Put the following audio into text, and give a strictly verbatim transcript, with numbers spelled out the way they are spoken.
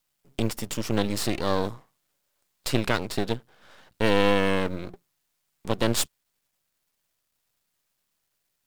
institutionaliseret tilgang til det. Øh, hvordan